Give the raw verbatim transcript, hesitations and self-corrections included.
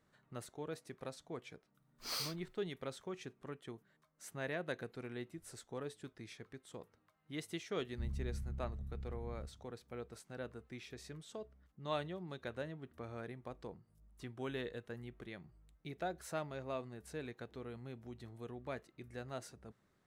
на скорости проскочит. Но никто не проскочит против снаряда, который летит со скоростью тысяча пятьсот. Есть еще один интересный танк, у которого скорость полета снаряда тысяча семьсот, но о нем мы когда-нибудь поговорим потом. Тем более это не прем. Итак, самые главные цели, которые мы будем вырубать, и для нас это